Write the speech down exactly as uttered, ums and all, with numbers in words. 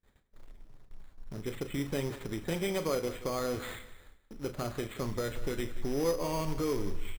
And just a few things to be thinking about as far as the passage from verse thirty-four on goes.